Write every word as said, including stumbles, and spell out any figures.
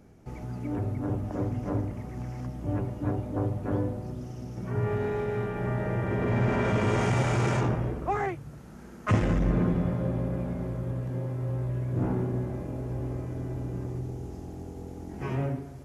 Corey!